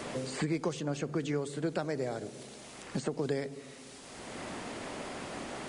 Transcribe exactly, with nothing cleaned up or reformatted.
杉越の食事をするためである。そこで